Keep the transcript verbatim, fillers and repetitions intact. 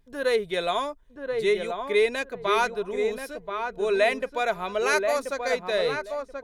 स्तब्ध रहि गेलहुँ जे यूक्रेनक बाद रूस पोलैंड पर हमला कऽ सकैत अछि।